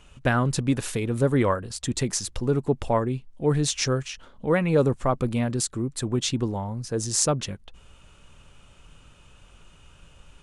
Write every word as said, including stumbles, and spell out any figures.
bound to be the fate of every artist who takes his political party or his church or any other propagandist group to which he belongs as his subject.